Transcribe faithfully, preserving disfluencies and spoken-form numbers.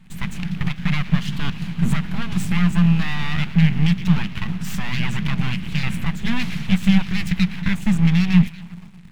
Кстати, понятно, что закон связан отнюдь не только с языковой статьей и с ее критикой, а с изменением